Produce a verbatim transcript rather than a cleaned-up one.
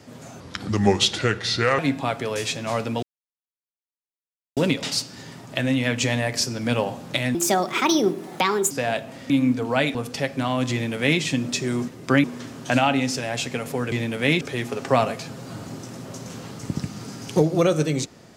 The most tech-savvy population are the millennials. And then you have Gen X in the middle. And so how do you balance that, being the right of technology and innovation to bring an audience that actually can afford to innovate, pay for the product? Well, one of the things